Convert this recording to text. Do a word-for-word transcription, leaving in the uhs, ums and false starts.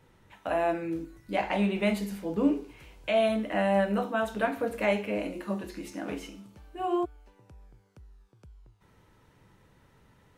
um, ja, aan jullie wensen te voldoen. En uh, nogmaals bedankt voor het kijken en ik hoop dat ik jullie snel weer zie. Doei!